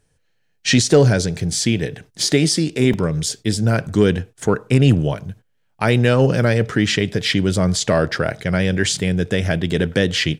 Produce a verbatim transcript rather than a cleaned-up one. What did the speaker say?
She still hasn't conceded. Stacey Abrams is not good for anyone. I know and I appreciate that she was on Star Trek, and I understand that they had to get a bedsheet